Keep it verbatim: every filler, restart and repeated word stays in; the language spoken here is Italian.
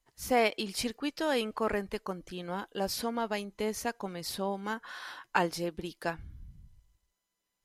Se il circuito è in corrente continua, la somma va intesa come somma algebrica.